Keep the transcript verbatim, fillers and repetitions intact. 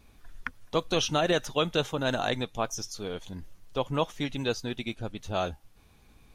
Doktor Schneider träumt davon, eine eigene Praxis zu eröffnen, doch noch fehlt ihm das nötige Kapital.